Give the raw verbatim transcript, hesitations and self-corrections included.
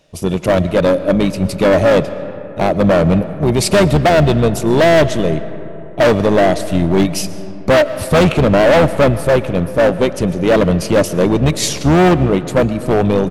that are trying to get a, a meeting to go ahead at the moment. We've escaped abandonments largely over the last few weeks, but Fakenham, our old friend Fakenham, fell victim to the elements yesterday with an extraordinary twenty-four mil